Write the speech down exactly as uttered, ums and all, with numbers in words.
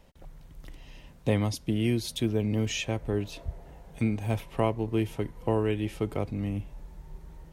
They must be used to their new shepherd, and have probably for- already forgotten me.